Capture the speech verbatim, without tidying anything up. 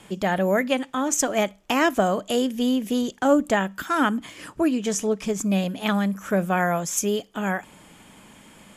dot org, and also at avvo, A V V O dot com, where you just look his name, Alan Crivaro, C R